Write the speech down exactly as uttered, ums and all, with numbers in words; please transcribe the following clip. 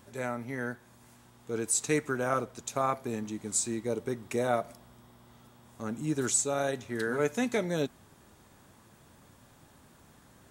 down here, but it's tapered out at the top end. You can see you got a big gap on either side here. What I think I'm going to